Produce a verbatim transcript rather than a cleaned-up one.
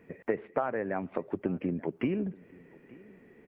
Testare le-am făcut în timp util,